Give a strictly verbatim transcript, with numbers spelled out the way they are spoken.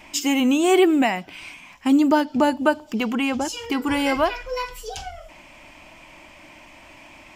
İşlerini yerim ben. Hani bak bak bak, bir de buraya bak, bir de buraya bak.